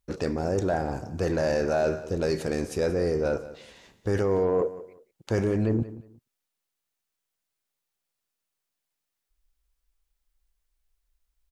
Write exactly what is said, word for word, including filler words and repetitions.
el tema de la, de la edad, de la diferencia de edad. Pero, pero en el,